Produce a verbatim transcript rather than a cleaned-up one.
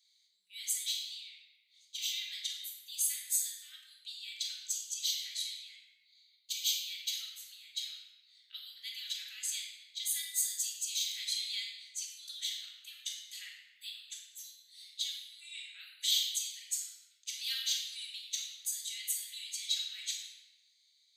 五月三十一日，这是日本政府第三次发布并延长紧急事态宣言，真是延长复延长。而我们的调查发现，这三次紧急事态宣言几乎都是老调重弹，内容重复，只呼吁而无实际对策，主要是呼吁民众自觉自律，减少外出。